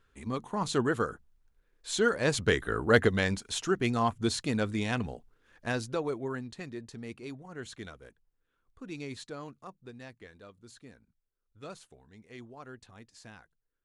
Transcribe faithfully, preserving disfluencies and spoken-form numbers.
across a river. Sir S. Baker recommends stripping off the skin of the animal, as though it were intended to make a water skin of it, putting a stone up the neck end of the skin, thus forming a watertight sack.